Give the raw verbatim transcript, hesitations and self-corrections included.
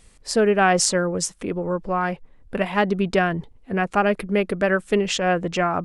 "So did I, sir," was the feeble reply, "but it had to be done, and I thought I could make a better finish out of the job."